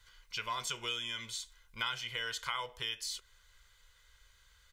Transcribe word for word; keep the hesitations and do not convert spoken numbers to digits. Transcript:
Javonte Williams, Najee Harris, Kyle Pitts.